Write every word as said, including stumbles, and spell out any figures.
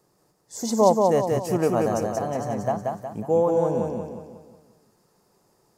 수십억대 대출을 받아서 땅을 산다? 이거는